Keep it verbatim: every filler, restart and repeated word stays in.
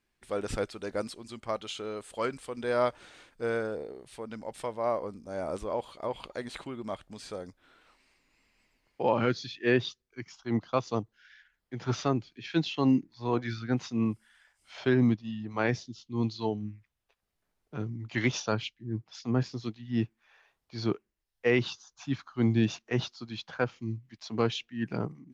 weil das halt so der ganz unsympathische Freund von der, äh, von dem Opfer war. Und naja, also auch, auch eigentlich cool gemacht, muss ich sagen. Boah, hört sich echt extrem krass an. Interessant. Ich finde schon so diese ganzen Filme, die meistens nur in so einem ähm, Gerichtssaal spielen, das sind meistens so die, die so echt tiefgründig, echt so dich treffen, wie zum Beispiel ähm,